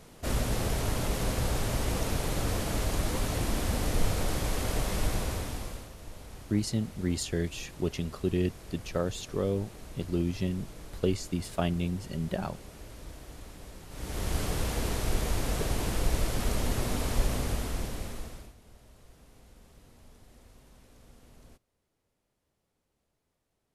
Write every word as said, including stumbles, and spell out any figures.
Recent research, which included the Jastrow illusion, placed these findings in doubt.